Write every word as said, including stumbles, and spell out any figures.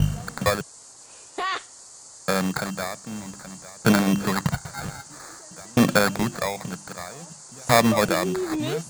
ähm, Kandidaten und Kandidatinnen zurück. Dann äh, geht es auch mit drei. Wir haben heute Abend vier.